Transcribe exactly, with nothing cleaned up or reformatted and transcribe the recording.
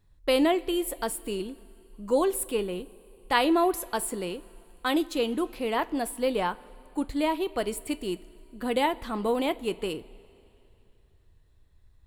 Penalties असतील, goals केले, टाईमआऊट्स असले आणि चेंडू खेळात नसलेल्या कुठल्याही परिस्थितीत घड्याळ थांबवण्यात येते.